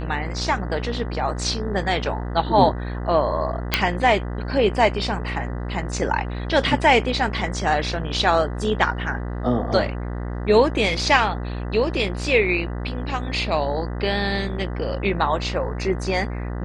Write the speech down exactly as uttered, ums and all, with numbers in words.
蛮像的，就是比较轻的那种，然后、嗯、呃弹在可以在地上弹弹起来，就它在地上弹起来的时候，你需要击打它。嗯，对，有点像，有点介于乒乓球跟那个羽毛球之间。